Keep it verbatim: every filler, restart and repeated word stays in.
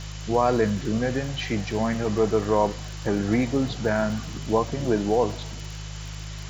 While in Dunedin she joined her brother Rob Hellriegel's band Working with Walt.